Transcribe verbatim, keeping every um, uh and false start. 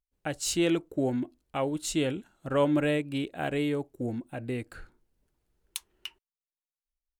achiel kuom auchiel romre gi ariyo kuom adek.